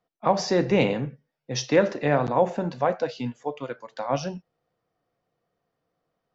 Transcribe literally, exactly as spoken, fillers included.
Außerdem erstellt er laufend weiterhin Fotoreportagen